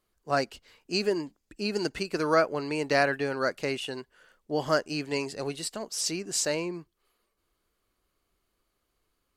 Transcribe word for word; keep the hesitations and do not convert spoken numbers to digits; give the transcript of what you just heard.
Like, even even the peak of the rut when me and Dad are doing rutcation, we'll hunt evenings, and we just don't see the same